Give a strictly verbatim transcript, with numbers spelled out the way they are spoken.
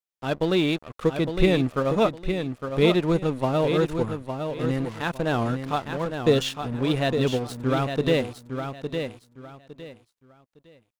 I believe, a crooked believe, pin for a hook, pin for a baited hook, with a vile earthworm, vile and in half an hour caught more fish than we had nibbles throughout the day. Throughout the day. Throughout the day. Throughout the day.